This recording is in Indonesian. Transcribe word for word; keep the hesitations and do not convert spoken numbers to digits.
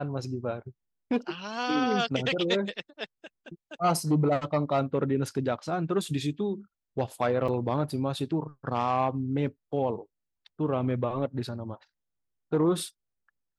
Mas Givari. Ah, nah okay. Terus pas di belakang kantor dinas kejaksaan, terus di situ wah viral banget sih Mas, itu rame pol, itu rame banget di sana Mas. Terus